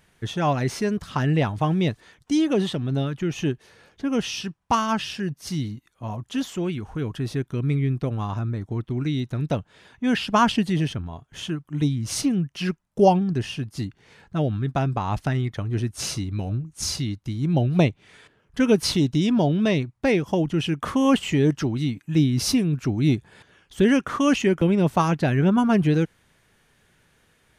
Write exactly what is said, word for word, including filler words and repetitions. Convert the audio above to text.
也是要来先谈两方面。第一个是什么呢？就是这个十八世纪哦，之所以会有这些革命运动啊，还有美国独立等等，因为十八世纪是什么？是理性之光的世纪。那我们一般把它翻译成就是启蒙、启迪、蒙昧。这个启迪蒙昧背后就是科学主义、理性主义。随着科学革命的发展，人们慢慢觉得